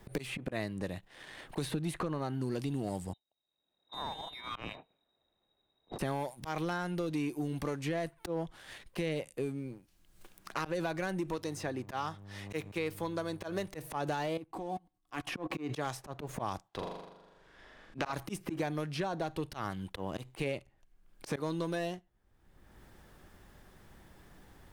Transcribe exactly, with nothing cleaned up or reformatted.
pesci prendere. Questo disco non ha nulla di nuovo. Stiamo parlando di un progetto che ehm, aveva grandi potenzialità e che fondamentalmente fa da eco a ciò che è già stato fatto da artisti che hanno già dato tanto e che secondo me